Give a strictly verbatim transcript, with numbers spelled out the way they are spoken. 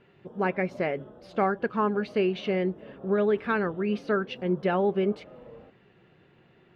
Like I said, start the conversation, really kind of research and delve into